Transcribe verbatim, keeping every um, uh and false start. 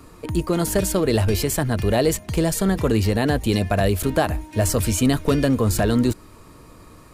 y conocer sobre las bellezas naturales que la zona cordillerana tiene para disfrutar. Las oficinas cuentan con salón de